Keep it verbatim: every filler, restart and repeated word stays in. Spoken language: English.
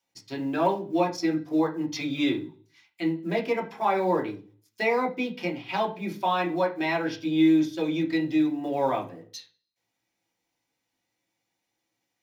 is to know what's important to you and make it a priority. Therapy can help you find what matters to you so you can do more of it.